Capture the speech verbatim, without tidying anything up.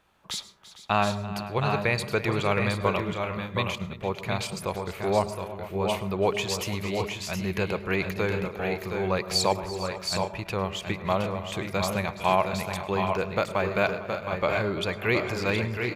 And one of the best videos I remember, and I was mentioned in the podcast and stuff before, was from the Watches T V, and they did a breakdown of the whole like sub, and Peter Speakmarin took this thing apart and explained it bit by bit about how it was a great design,